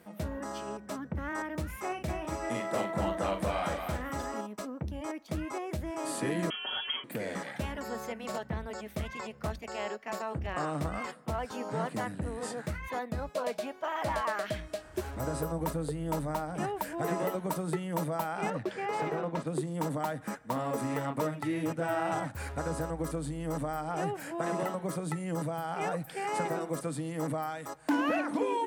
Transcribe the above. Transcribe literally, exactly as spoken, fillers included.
Vou te contar um segredo. Então conta, vai. Faz tempo que eu te desejo. Sei o que quer. Quero você me botando de frente e de costa, quero cavalgar. uh-huh. Pode botar tudo, só não pode parar. Vai descendo gostosinho, vai. Vai ficando gostosinho, vai. Sentando gostosinho, vai. Novinha bandida. Vai descendo gostosinho, vai. Vai ficando gostosinho, vai. Sentando gostosinho, vai.